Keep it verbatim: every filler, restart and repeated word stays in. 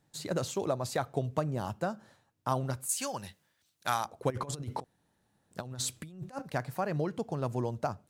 sia da sola, ma sia accompagnata a un'azione, a qualcosa di a una spinta che ha a che fare molto con la volontà.